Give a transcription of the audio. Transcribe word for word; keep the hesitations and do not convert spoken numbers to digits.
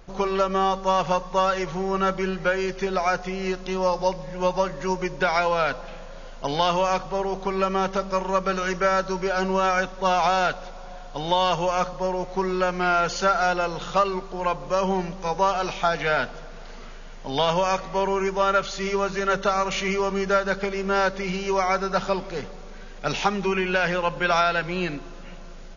كلما طاف الطائفون بالبيت العتيق وضجوا بالدعوات. الله أكبر كلما تقرب العباد بأنواع الطاعات. الله أكبر كلما سأل الخلق ربهم قضاء الحاجات. الله أكبر رضا نفسه وزنة عرشه ومداد كلماته وعدد خلقه. الحمد لله رب العالمين.